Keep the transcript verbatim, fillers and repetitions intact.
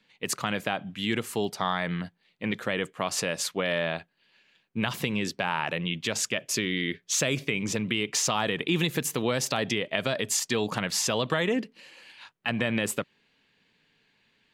It's kind of that beautiful time in the creative process where nothing is bad and you just get to say things and be excited. Even if it's the worst idea ever, it's still kind of celebrated. And then there's the